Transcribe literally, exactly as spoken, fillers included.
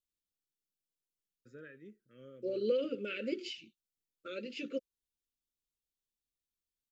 زرع دي اه برضه. والله ما عادتش ما عادتش